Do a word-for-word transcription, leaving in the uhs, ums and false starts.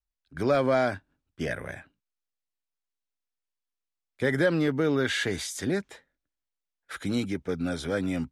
Глава первая. Когда мне было шесть лет, в книге под названием